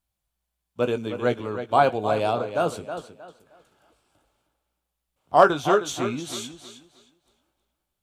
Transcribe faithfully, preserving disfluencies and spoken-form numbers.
But in the regular Bible layout, it doesn't. Artaxerxes